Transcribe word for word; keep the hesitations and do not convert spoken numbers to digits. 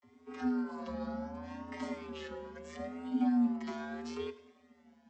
看出怎样的气